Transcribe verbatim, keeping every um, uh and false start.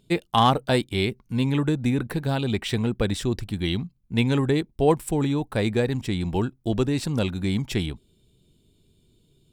RIA നിങ്ങളുടെ ദീർഘകാല ലക്ഷ്യങ്ങൾ പരിശോധിക്കുകയും നിങ്ങളുടെ പോർട്ട്ഫോളിയോ കൈകാര്യം ചെയ്യുമ്പോൾ ഉപദേശം നൽകുകയും ചെയ്യും.